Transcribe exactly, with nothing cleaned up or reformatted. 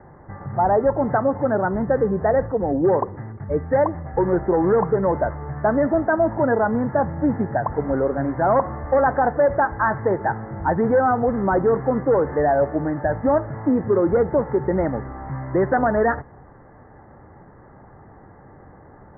Para ello contamos con herramientas digitales como Word, Excel o nuestro blog de notas. También contamos con herramientas físicas como el organizador o la carpeta A Z. Así llevamos mayor control de la documentación y proyectos que tenemos. De esta manera